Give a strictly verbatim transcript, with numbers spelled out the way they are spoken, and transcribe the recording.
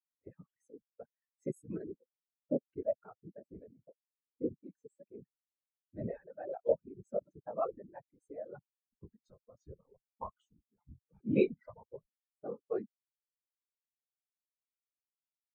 tehoisuutta. Siis semmoinen niin pokkiveka, mitä siinä niin Twin menee aina välillä ohi, niin se on tosi tavallinen näky siellä. Toki saattaa siellä olla paksumpia, mutta niin. Sama pointti. Sama pointti.